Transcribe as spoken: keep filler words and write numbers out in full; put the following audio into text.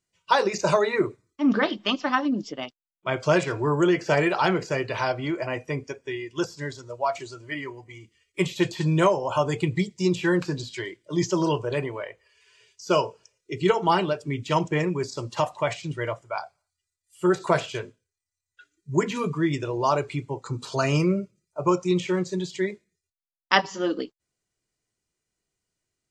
Hi, Lisa. How are you? I'm great. Thanks for having me today. My pleasure. We're really excited. I'm excited to have you. And I think that the listeners and the watchers of the video will be interested to know how they can beat the insurance industry, at least a little bit anyway. So if you don't mind, let me jump in with some tough questions right off the bat. First question, would you agree that a lot of people complain about the insurance industry? Absolutely.